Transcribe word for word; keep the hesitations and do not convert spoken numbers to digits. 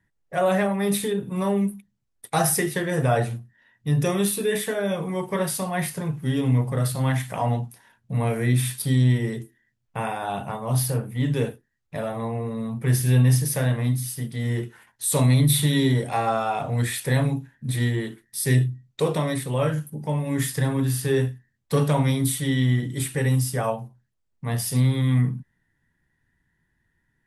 ela realmente não aceite a verdade. Então isso deixa o meu coração mais tranquilo, o meu coração mais calmo, uma vez que a, a nossa vida ela não precisa necessariamente seguir somente a, um extremo de ser totalmente lógico, como um extremo de ser totalmente experiencial, mas sim